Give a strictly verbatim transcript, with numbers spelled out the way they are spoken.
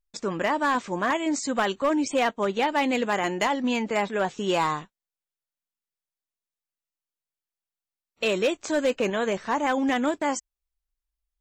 Acostumbraba a fumar en su balcón y se apoyaba en el barandal mientras lo hacía. El hecho de que no dejara una nota